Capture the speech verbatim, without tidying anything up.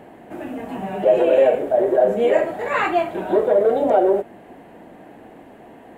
मेरा पुत्र आ गया। वो तो हमें नहीं मालूम।